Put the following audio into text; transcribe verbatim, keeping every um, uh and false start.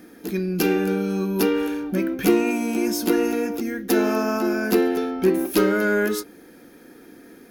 can do. Make peace with your God, but first